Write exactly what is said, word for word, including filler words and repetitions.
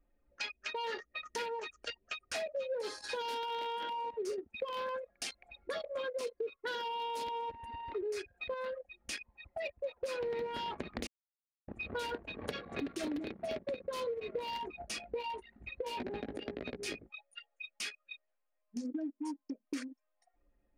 You don't have to think